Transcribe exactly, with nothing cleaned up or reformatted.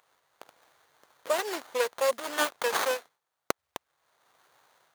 Va mi ƒle kɔ ɖo na teƒe.